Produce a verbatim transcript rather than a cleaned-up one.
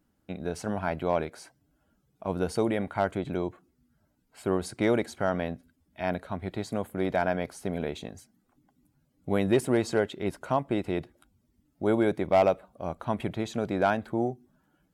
the thermal hydraulics of the sodium cartridge loop through scaled experiments and computational fluid dynamics simulations. When this research is completed, we will develop a computational design tool